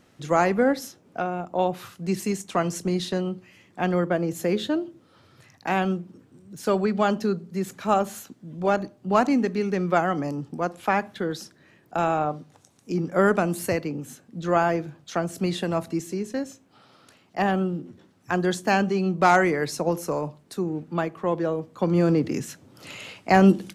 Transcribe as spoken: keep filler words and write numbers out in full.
drivers uh, of disease transmission and urbanization. And so we want to discuss what, what in the built environment, what factors uh, in urban settings drive transmission of diseases, and understanding barriers also to microbial communities. And